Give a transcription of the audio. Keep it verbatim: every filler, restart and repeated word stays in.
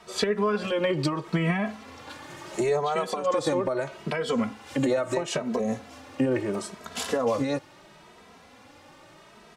Set wise लेने की जरूरत नहीं है। ये हमारा फर्स्ट सैंपल है ढाई सौ में, ये आप देख सकते हैं। ये देखिए क्या बात है।